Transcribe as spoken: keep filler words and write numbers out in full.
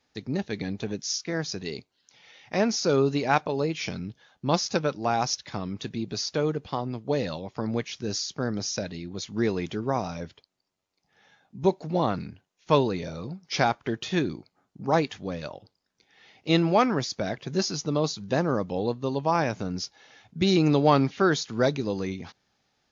significant of its scarcity. And so the appellation must have at last come to be bestowed upon the whale from which this spermaceti was really derived. BOOK I. (Folio), CHAPTER two. Right Whale. In one respect this is the most venerable of the Leviathans, being the one first regularly